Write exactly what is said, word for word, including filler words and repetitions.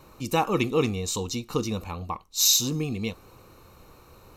以在二零二零年手机氪金的排行榜十名里面，